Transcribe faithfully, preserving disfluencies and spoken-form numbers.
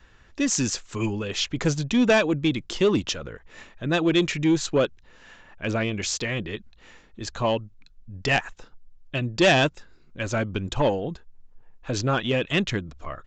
This is foolish, because to do that would be to kill each other, and that would introduce what, as I understand it, is called death. And death, as I've been told, has not yet entered the park.